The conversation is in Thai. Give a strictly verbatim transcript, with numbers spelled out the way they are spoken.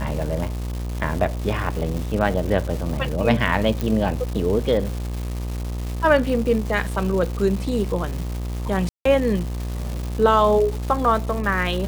หายกันเลยไหมหาแบบญาติอะไรอย่างนี้คิดว่าจะเลือกไปตรงไหนหรือว่าไปหาอะไรกินก่อนหิวเกินถ้าเป็นพิมพ์พิมพ์จะสำรวจพื้นที่ก่อนอย่างเช่นเราต้องนอนตรงไหน